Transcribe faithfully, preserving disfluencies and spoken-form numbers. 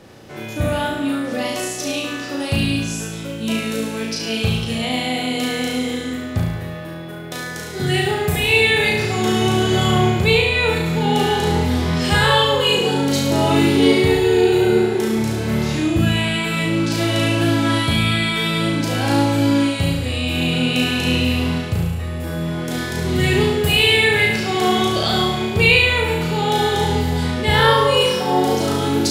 From your resting place you were taken. Live a miracle, oh miracle, how we looked for you to enter the land of living. Live a miracle, oh miracle, now we hold on